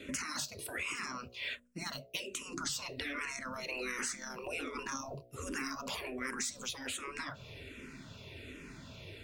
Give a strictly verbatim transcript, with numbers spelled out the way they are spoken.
fantastic for him. He had an eighteen percent Dominator rating last year, and we all know who the Alabama wide receivers are, so I'm not